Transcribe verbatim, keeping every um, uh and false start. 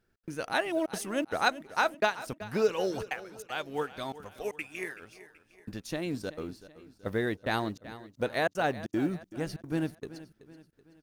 I didn't want to surrender. I've, I've got some good old habits that I've worked on for forty years. And to change those are very challenging. But as I do, guess who benefits?